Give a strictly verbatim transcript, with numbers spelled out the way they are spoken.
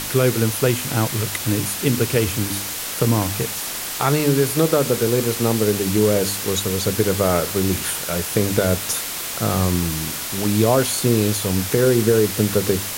global inflation outlook and its implications for markets? I mean, there's no doubt that the latest number in the U S was, was a bit of a relief. I think that um, we are seeing some very, very tentative